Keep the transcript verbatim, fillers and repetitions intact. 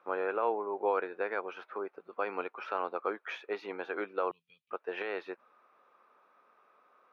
Ma oli laulukooride tegevusest huvitatud vaimulikust saanud aga üks esimese üldlaulupeo protežeesid.